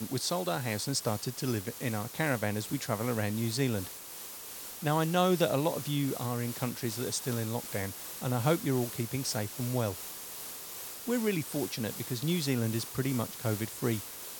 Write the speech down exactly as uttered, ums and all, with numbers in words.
We sold our house and started to live in our caravan as we travel around New Zealand. Now I know that a lot of you are in countries that are still in lockdown, and I hope you're all keeping safe and well. We're really fortunate because New Zealand is pretty much COVID free,